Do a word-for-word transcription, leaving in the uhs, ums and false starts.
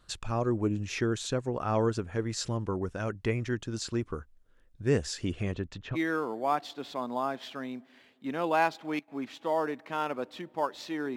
This powder would ensure several hours of heavy slumber without danger to the sleeper. This he handed to Charles. Here or watched us on live stream. You know, last week we've started kind of a two-part series